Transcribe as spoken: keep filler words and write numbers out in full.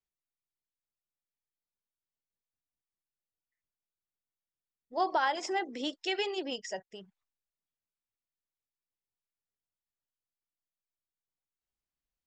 वो बारिश में भीग के भी नहीं भीग सकती।